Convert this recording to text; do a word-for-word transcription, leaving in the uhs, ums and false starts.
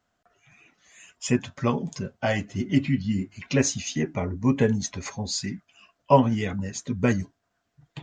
Cette plante a été étudiée et classifiée par le botaniste français Henri-Ernest Baillon.